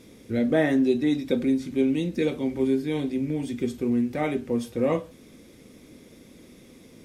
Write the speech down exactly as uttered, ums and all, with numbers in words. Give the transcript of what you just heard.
La band dedita principalmente alla composizione di musiche strumentali post-rock